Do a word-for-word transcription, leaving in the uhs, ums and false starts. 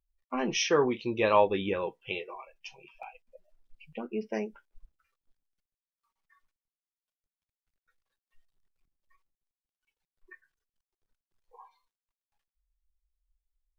I'm sure we can get all the yellow painted on in twenty-five minutes. Don't you think?